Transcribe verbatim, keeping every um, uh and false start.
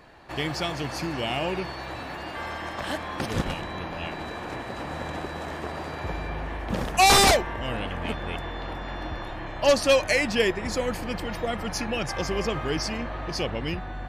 Game sounds are too loud. Oh! Alright, I'm not good. Also, A J, thank you so much for the Twitch Prime for two months. Also, what's up, Gracie? What's up, homie?